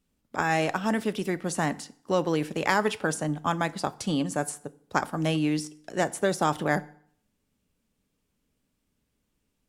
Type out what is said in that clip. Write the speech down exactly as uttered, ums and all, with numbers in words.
by one hundred fifty-three percent globally for the average person on Microsoft Teams. That's the platform they use. That's their software.